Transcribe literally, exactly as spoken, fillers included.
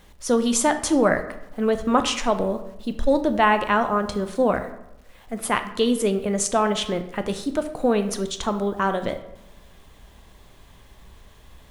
So he set to work, and with much trouble he pulled the bag out onto the floor, and sat gazing in astonishment at the heap of coins which tumbled out of it.